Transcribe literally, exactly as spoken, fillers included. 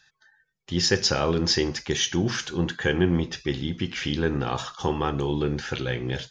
Diese Zahlen sind gestuft und können mit beliebig vielen Nachkommanullen verlängert